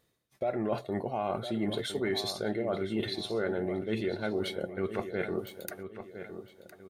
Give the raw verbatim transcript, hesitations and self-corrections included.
Pärnu laht on koha siigimiseks sobiv, sest see on kevadel kiiresti soojenev ning vesi on hägus ja eutrofeerunud.